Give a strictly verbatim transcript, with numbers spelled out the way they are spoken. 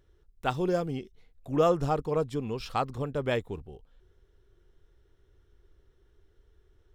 তাহলে আমি কুড়াল ধার করার জন্য সাত ঘন্টা ব্যয় করব